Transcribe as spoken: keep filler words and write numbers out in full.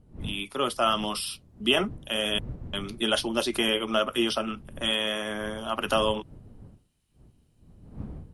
y creo que estábamos bien. Eh, y en la segunda sí que ellos han eh, apretado